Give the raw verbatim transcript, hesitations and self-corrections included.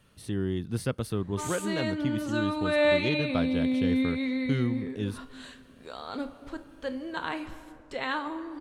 series. This episode was written and the T V series was created by Jac Schaeffer, who is gonna put the knife down.